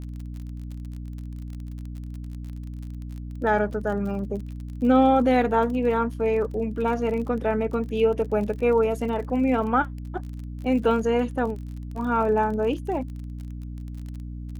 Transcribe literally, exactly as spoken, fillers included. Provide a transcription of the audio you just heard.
Claro, totalmente. No, de verdad, Gibran, fue un placer encontrarme contigo. Te cuento que voy a cenar con mi mamá, entonces estamos hablando, ¿viste?